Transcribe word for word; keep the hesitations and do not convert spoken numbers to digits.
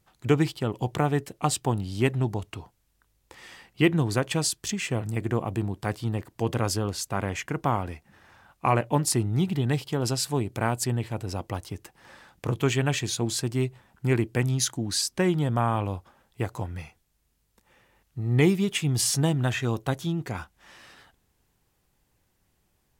kdo by chtěl opravit aspoň jednu botu. Jednou za čas přišel někdo, aby mu tatínek podrazil staré škrpály, ale on si nikdy nechtěl za svoji práci nechat zaplatit, protože naši sousedi měli penízků stejně málo jako my. Největším snem našeho tatínka